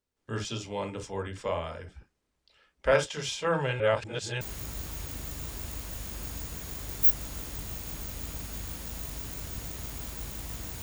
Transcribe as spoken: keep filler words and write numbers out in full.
verses one to forty-five. Pastor's sermon is in